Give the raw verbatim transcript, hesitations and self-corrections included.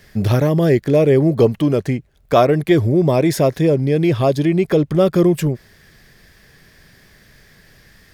ધરામાં એકલા રહેવું ગમતું નથી કારણ કે હું મારી સાથે અન્યની હાજરીની કલ્પના કરું છું.